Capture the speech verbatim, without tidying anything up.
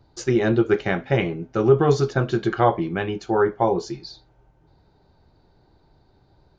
Towards the end of the campaign, the Liberals attempted to copy many Tory policies.